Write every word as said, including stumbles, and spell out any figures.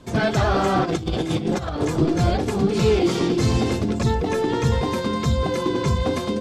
सदा